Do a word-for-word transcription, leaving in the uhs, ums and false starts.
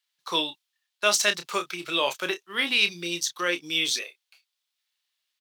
cool does tend to put people off, but it really means great music.